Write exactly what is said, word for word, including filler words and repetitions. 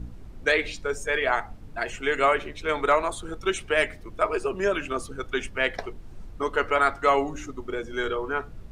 desta Série A. Acho legal a gente lembrar o nosso retrospecto, tá mais ou menos nosso retrospecto no Campeonato Gaúcho do Brasileirão, né?